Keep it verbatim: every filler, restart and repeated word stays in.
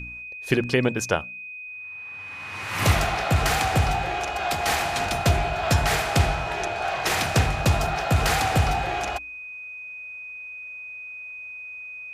Philipp Clement ist da.